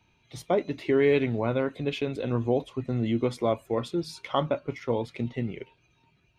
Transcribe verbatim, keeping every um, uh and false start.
Despite deteriorating weather conditions and revolts within the Yugoslav forces, combat patrols continued.